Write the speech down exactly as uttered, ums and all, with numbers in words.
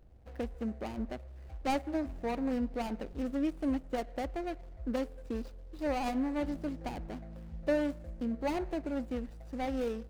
имплантов, разную форму имплантов и в зависимости от этого достичь желаемого результата. То есть имплант, погрузив своей